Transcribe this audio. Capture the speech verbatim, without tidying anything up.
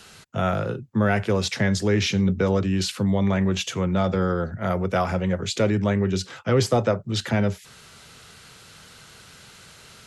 uh, miraculous translation abilities from one language to another uh, without having ever studied languages. I always thought that was kind of